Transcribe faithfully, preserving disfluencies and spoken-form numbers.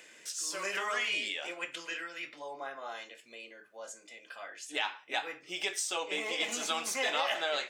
So Three. It would literally blow my mind if Maynard wasn't in Cars three. Yeah, yeah. Would... He gets so big, he gets his own spin-off, and they're like,